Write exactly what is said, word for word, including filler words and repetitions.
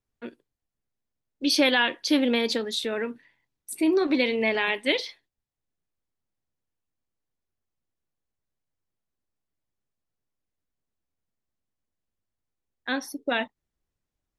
Bir şeyler çevirmeye çalışıyorum. Senin hobilerin nelerdir? Aa, süper.